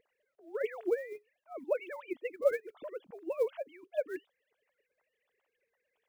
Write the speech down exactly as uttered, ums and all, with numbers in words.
right away. Let me know what you think about it in the comments below. Have you ever